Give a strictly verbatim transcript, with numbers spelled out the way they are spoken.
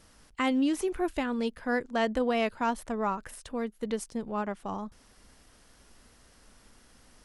And musing profoundly, Kurt led the way across the rocks towards the distant waterfall.